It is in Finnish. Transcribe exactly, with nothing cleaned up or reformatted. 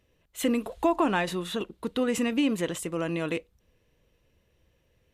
se niin kuin kokonaisuus, kun tuli sinne viimeiselle sivulle, niin oli